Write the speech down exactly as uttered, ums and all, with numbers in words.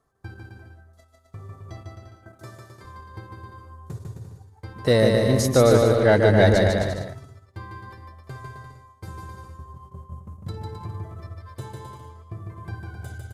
Then install Dragon Gacha.